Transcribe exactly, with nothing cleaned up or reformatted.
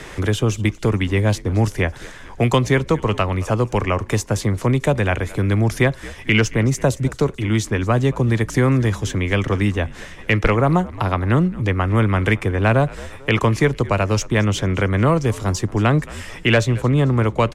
Congresos Víctor Villegas de Murcia. Un concierto protagonizado por la Orquesta Sinfónica de la Región de Murcia y los pianistas Víctor y Luis del Valle con dirección de José Miguel Rodilla. En programa, Agamenón de Manuel Manrique de Lara, el concierto para dos pianos en re menor de Francis Poulenc y la Sinfonía número cuatro